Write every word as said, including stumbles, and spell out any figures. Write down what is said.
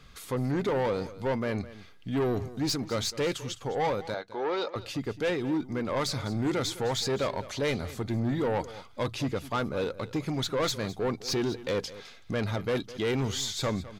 for nytåret, hvor man jo ligesom gør status på året, der er gået, og kigger bagud, men også har nytårsforsætter og planer for det nye år, og kigger fremad. Og det kan måske også være en grund til, at man har valgt Janus som